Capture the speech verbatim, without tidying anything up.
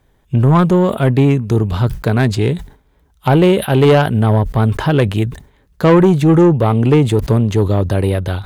ᱱᱚᱶᱟ ᱫᱚ ᱟᱹᱰᱤ ᱫᱩᱨᱵᱷᱟᱜᱽ ᱠᱟᱱᱟ ᱡᱮ ᱟᱞᱮ ᱟᱞᱮᱭᱟᱜ ᱱᱟᱶᱟ ᱯᱟᱱᱛᱷᱟ ᱞᱟᱹᱜᱤᱫ ᱠᱟᱹᱣᱰᱤ ᱡᱩᱲᱩ ᱵᱟᱝᱞᱮ ᱡᱚᱛᱚᱱ ᱡᱚᱜᱟᱣ ᱫᱟᱲᱮᱭᱟᱫᱟ ᱾